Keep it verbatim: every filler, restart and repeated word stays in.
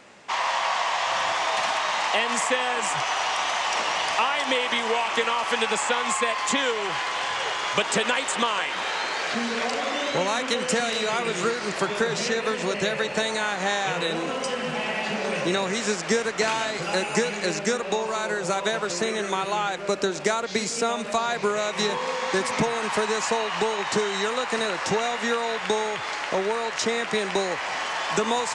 and says, I may be walking off into the sunset too, but tonight's mine. Well, I can tell you, I was rooting for Chris Shivers with everything I had, and you know, he's as good a guy, a good, as good a bull rider as I've ever seen in my life, but there's got to be some fiber of you that's pulling for this old bull too. You're looking at a twelve-year-old bull, a world champion bull. The most